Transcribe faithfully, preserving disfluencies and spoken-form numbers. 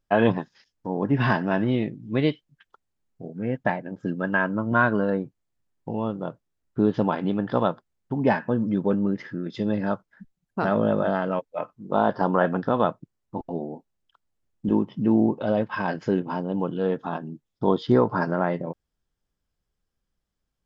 แล้วเนี่ยโอ้โหที่ผ่านมานี่ไม่ได้โอ้โหไม่ได้แตะหนังสือมานานมากๆเลยเพราะว่าแบบคือสมัยนี้มันก็แบบทุกอย่างก็อยู่บนมือถือใช่ไหมครับแล้วค่ะเวลาเราแบบว่าทำอะไรมันก็แบบโอ้โหดูดูอะไรผ่านสื่อผ่านอะไรหมดเลยผ่านโซเชียลผ่านอะไรแต่